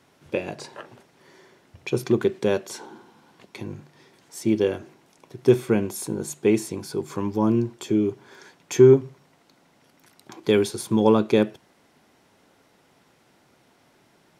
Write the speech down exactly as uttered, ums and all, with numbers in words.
bad. Just look at that. You can see the, the difference in the spacing. So from one to two, there is a smaller gap.